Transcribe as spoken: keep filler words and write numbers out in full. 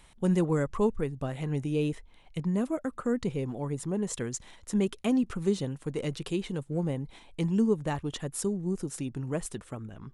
When they were appropriated by Henry the Eighth, it never occurred to him or his ministers to make any provision for the education of women in lieu of that which had so ruthlessly been wrested from them.